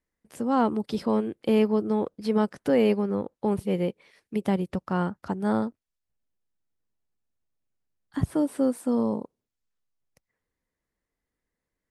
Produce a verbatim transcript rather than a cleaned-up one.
つはもう基本英語の字幕と英語の音声で見たりとかかな。あ、そうそうそう。